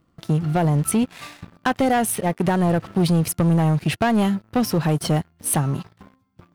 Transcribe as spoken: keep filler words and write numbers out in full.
w Walencji. A teraz, jak dany rok później wspominają Hiszpanie, posłuchajcie sami.